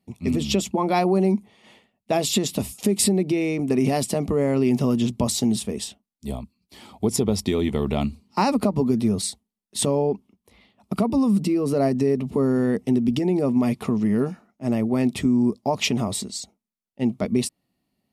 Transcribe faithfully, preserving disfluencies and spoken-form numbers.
Mm. If it's just one guy winning, that's just a fix in the game that he has temporarily until it just busts in his face. Yeah. What's the best deal you've ever done? I have a couple good deals. So a couple of deals that I did were in the beginning of my career, and I went to auction houses. And by based